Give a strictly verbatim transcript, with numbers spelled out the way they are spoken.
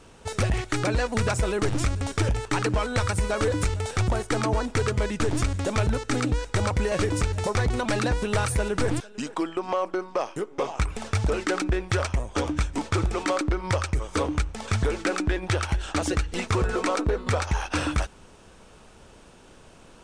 My level accelerate. And the ball like a cigarette. Boys them I want to meditate. Them I look me, them I play a hit. But right now my level accelerate. You could do my bimba. Tell them danger. You could do my bimba. Tell them danger. I say you could do my bimba.